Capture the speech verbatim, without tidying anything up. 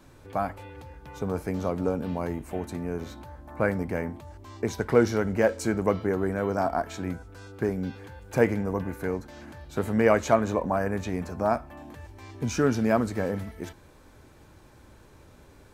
back some of the things I've learned in my fourteen years playing the game. It's the closest I can get to the rugby arena without actually being taking the rugby field. So for me, I challenge a lot of my energy into that. Insurance in the amateur game is